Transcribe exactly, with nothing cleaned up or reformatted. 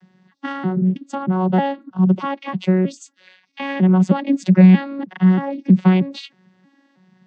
Um, it's on all the all the podcatchers, and I'm also on Instagram. Uh, you can find